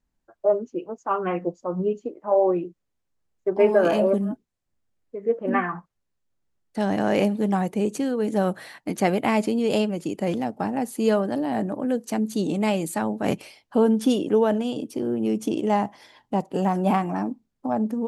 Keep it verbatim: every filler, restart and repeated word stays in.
Em chỉ ước sau này cuộc sống như chị thôi, chứ bây giờ Ôi em em cứ chưa biết thế nào. trời ơi em cứ nói thế chứ bây giờ chả biết ai chứ như em là chị thấy là quá là siêu, rất là nỗ lực chăm chỉ như này, sau phải hơn chị luôn ý chứ như chị là đặt làng nhàng lắm, không ăn thua.